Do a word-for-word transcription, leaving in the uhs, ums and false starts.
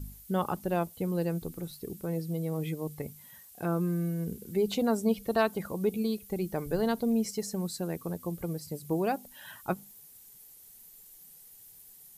No a teda těm lidem to prostě úplně změnilo životy. Um, většina z nich teda těch obydlí, který tam byli na tom místě, se museli jako nekompromisně zbourat a